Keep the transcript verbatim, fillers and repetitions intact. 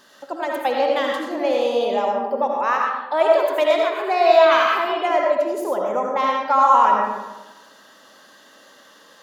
กำลังจะไปเล่นน้ำที่ทะเลแล้วก็บอกว่าเอ้ยก่อนจะไปเล่นน้ำทะเลอ่ะให้เดินไปที่สวนในโรงแรมก่อน